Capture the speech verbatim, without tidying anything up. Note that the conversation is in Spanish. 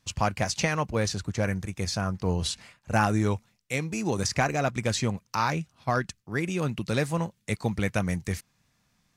Podcast Channel. Puedes escuchar Enrique Santos Radio en vivo. Descarga la aplicación iHeartRadio en tu teléfono. Es completamente